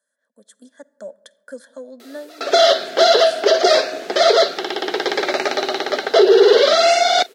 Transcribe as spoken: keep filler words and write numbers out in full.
which we had thought could hold no